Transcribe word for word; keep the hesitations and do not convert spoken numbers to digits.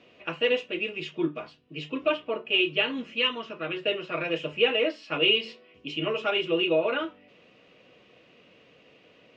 hacer es pedir disculpas. Disculpas porque ya anunciamos a través de nuestras redes sociales, sabéis, y si no lo sabéis lo digo ahora,